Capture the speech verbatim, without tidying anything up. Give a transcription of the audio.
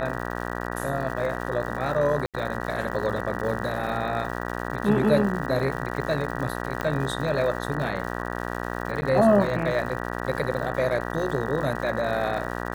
uh, kayak Pulau Tembaro gitu, ada kayak ada pagoda-pagoda itu mm-hmm. juga dari kita mas kita lulusnya lewat sungai. Jadi dari oh, sungai okay. yang kayak de- dekat Jembatan Ampera itu turun nanti ada